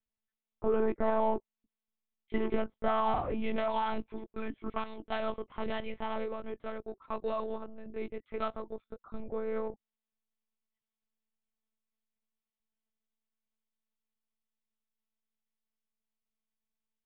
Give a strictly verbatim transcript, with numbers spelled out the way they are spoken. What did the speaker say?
그러니까요. 즐겼어. 유명한 굵은 수상 따여서 당연히 사람이 많을 줄 알고 각오하고 왔는데 이제 제가 사고 쓱한 거예요.